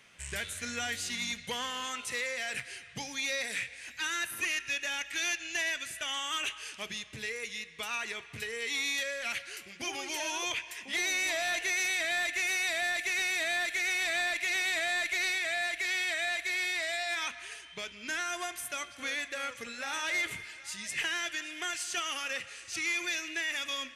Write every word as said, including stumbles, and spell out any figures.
That's the life she wanted. Boo, yeah. I said that I could never start. I'll be played by a player. Boo, boo, boo. Yeah, yeah, yeah, yeah, yeah, yeah, yeah, yeah, yeah. But now I'm stuck with her for life. She's having my shorty. She will never